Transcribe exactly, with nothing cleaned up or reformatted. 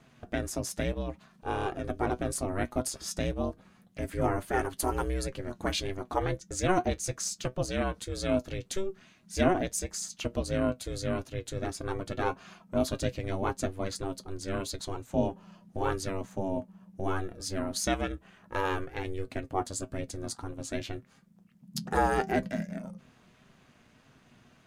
Pencil stable, uh, in the Bala Pencil Records stable. If you are a fan of Tsonga music, if you have a question, if you have a comment, zero eight six, zero zero zero, two zero three two, zero eight six, zero zero zero, two zero three two. That's the number to dial. We're also taking your WhatsApp voice notes on zero six one four, one zero four, one zero seven, um, and you can participate in this conversation. Uh, and, uh,